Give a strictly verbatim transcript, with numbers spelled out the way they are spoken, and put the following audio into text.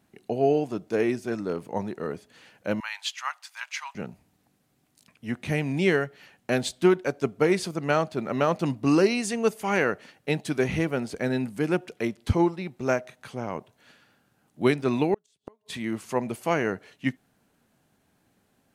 all the days they live on the earth, and may instruct their children. You came near and stood at the base of the mountain, a mountain blazing with fire into the heavens and enveloped a totally black cloud. When the Lord spoke to you from the fire, you